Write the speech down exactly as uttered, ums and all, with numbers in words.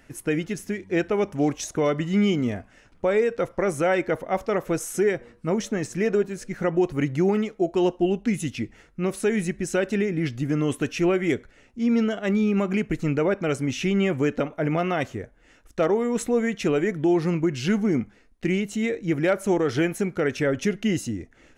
представительстве этого творческого объединения. Поэтов, прозаиков, авторов эссе, научно-исследовательских работ в регионе около полутысячи, но в Союзе писателей лишь девяносто человек. Именно они и могли претендовать на размещение в этом альманахе. Второе условие – человек должен быть живым. Третье – являться уроженцем Карачаево-Черкесии.